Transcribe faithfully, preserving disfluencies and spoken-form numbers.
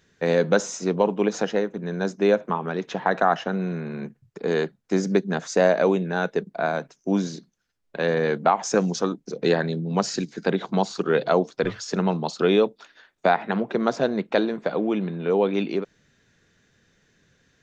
آه، بس برضو لسه شايف ان الناس ديت ما عملتش حاجة عشان آه، تثبت نفسها قوي انها تبقى تفوز آه، بأحسن مسل... يعني ممثل في تاريخ مصر او في تاريخ السينما المصرية. فاحنا ممكن مثلا نتكلم في اول من اللي هو جيل ايه.